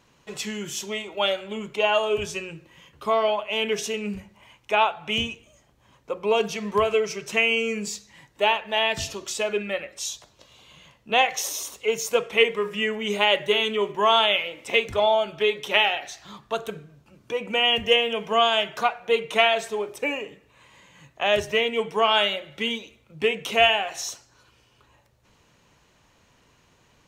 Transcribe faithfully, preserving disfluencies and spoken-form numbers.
Too sweet when Luke Gallows and Carl Anderson got beat. The Bludgeon Brothers retains. That match took seven minutes. Next, it's the pay-per-view. We had Daniel Bryan take on Big Cass. But the big man Daniel Bryan cut Big Cass to a T. As Daniel Bryan beat Big Cass.